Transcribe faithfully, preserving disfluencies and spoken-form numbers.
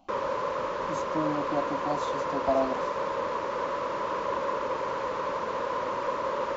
История, пятый класс, шестой параграф.